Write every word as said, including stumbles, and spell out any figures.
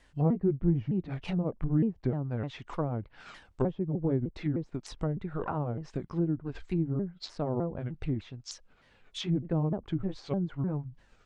"Why could Brigitte, I cannot breathe down there," she cried, brushing away the tears that sprang to her eyes that glittered with fever, sorrow, and impatience. She had gone up to her son's room,